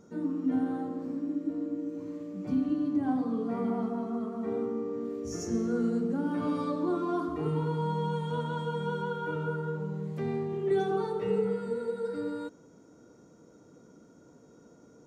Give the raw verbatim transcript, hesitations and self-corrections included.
Di dalam segala hal,